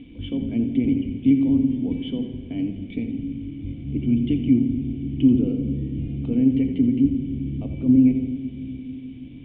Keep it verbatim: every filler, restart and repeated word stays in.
Workshop and training. Click on workshop and training. It will take you to the current activity, upcoming activity.